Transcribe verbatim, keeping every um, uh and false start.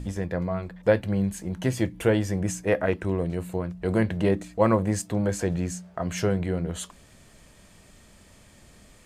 isn't among. That means in case you try using this A I tool on your phone, you're going to get one of these two messages I'm showing you on your screen.